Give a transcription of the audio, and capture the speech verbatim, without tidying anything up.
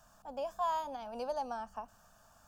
สวัสดีค่ะไหนวันนี้เป็นอะไรมาคะ